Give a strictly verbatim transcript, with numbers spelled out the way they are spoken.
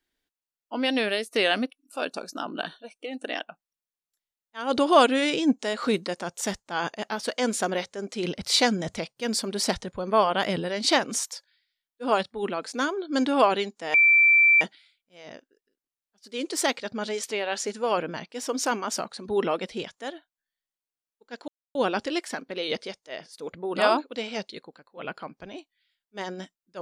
Om jag nu registrerar mitt företagsnamn där, räcker inte det då? Ja, då har du inte skyddet att sätta, alltså ensamrätten till ett kännetecken som du sätter på en vara eller en tjänst. Du har ett bolagsnamn, men du har inte... Eh, alltså det är inte säkert att man registrerar sitt varumärke som samma sak som bolaget heter. Coca-Cola till exempel är ju ett jättestort bolag, ja. Och det heter ju Coca-Cola Company. Men de